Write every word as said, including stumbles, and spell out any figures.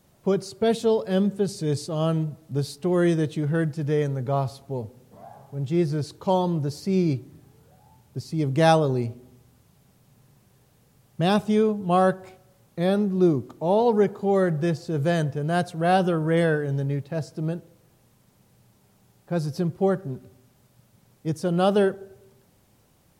put special emphasis on the story that you heard today in the Gospel, when Jesus calmed the sea, the Sea of Galilee. Matthew, Mark, and Luke all record this event, and that's rather rare in the New Testament because it's important. It's another